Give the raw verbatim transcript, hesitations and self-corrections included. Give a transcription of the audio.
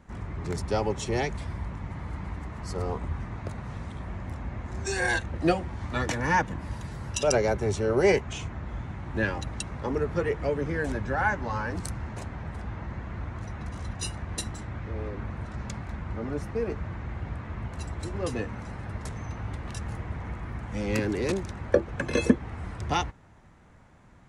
Just double check. So, uh, nope, not gonna happen. But I got this here wrench. Now, I'm gonna put it over here in the drive line. And I'm gonna spin it just a little bit. And in, pop.